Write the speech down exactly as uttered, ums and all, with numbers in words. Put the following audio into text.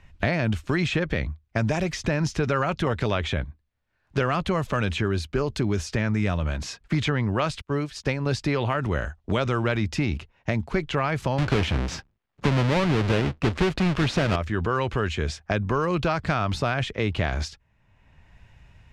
and free shipping, and that extends to their outdoor collection. Their outdoor furniture is built to withstand the elements, featuring rust-proof stainless steel hardware, weather-ready teak, and quick-dry foam cushions. For Memorial Day, get fifteen percent off your Burrow purchase at burrow dot com slash A cast.